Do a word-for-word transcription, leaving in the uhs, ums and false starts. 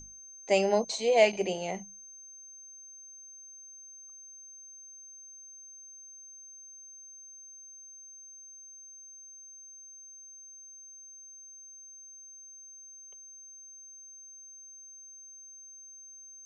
Tem um monte de regrinha.